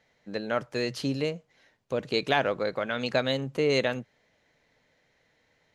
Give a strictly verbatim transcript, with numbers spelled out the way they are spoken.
del norte de Chile, porque claro, co- económicamente eran